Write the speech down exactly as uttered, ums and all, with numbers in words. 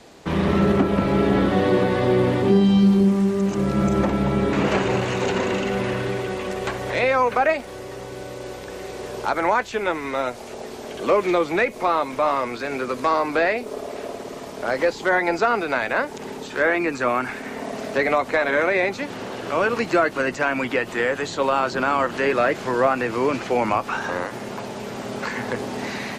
Hey, old buddy. I've been watching them uh, loading those napalm bombs into the bomb bay. I guess Swearingen's on tonight, huh? Swearingen's on. Taking off kind of early, ain't you? Oh, it'll be dark by the time we get there. This allows an hour of daylight for rendezvous and form up. Uh.